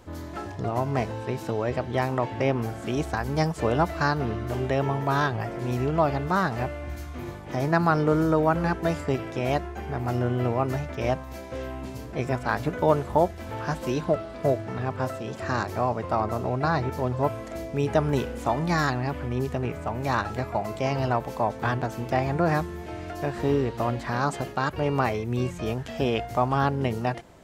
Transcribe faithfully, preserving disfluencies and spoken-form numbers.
ล้อแม็กสวยๆกับยางดอกเต็มสีสันยังสวยรอบคันเดิมๆบางๆอาจจะมีริ้วรอยกันบ้างครับใช้น้ำมันล้วนๆครับไม่เคยแก๊สน้ำมันล้วนๆไม่ให้แก๊สเอกสารชุดโอนครบภาษีหกหกนะครับภาษีขาดก็ไปต่อตอนโอนได้ชุดโอนครบมีตำหนิสองอย่างนะครับคันนี้มีตำหนิสองอย่างเจ้าของแจ้งให้เราประกอบการตัดสินใจกันด้วยครับก็คือตอนเช้าสตาร์ทใหม่ๆมีเสียงเคกประมาณหนึ่งนาที